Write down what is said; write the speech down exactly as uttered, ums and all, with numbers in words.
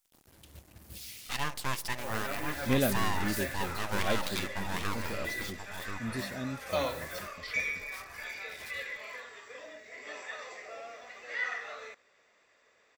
Melanie wedelte bereitwillig mit der Schulter zurück, um sich einen Vorteil zu verschaffen.